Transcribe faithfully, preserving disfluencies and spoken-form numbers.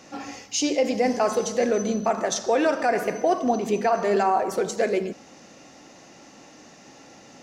și, evident, a solicitărilor din partea școlilor, care se pot modifica de la solicitările inițiale.